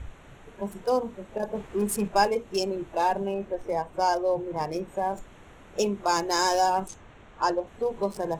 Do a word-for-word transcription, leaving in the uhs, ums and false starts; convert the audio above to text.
Casi todos los platos principales tienen carne, ya sea asado, milanesas, empanadas, a los tucos, a las